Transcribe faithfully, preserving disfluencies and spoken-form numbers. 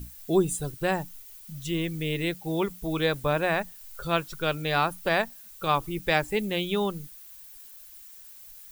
होई सकदा ऐ जे मेरे कोल पूरे ब'रै खर्च करने आस्तै काफी पैसे नेईं होन।